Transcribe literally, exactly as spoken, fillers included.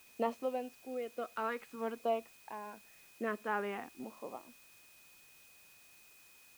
Na Slovensku je to Alex Vortex a Natálie Mochová.